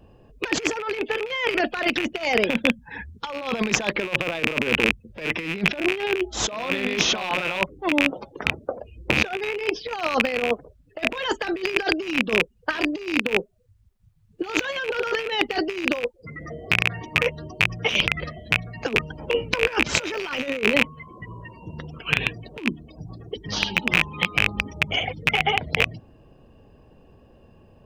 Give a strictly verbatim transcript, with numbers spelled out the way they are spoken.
Ma ci sono gli infermieri per fare i criteri! Allora mi sa che lo farai proprio tu, perché gli infermieri sono in sciopero. Sono in sciopero! E poi l'ha stabilito Ardito! Ardito! Lo so io dove lo devi mettere, Ardito! Tu, tu cazzo ce l'hai, vedi?